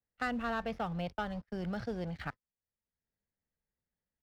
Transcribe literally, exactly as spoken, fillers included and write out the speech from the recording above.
ทานพาราไปสองเม็ดตอนกลางคืนเมื่อคืนค่ะ